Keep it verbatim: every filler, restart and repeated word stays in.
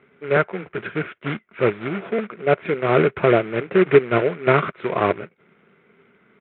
Bemerkung betrifft die Versuchung, nationale Parlamente genau nachzuahmen.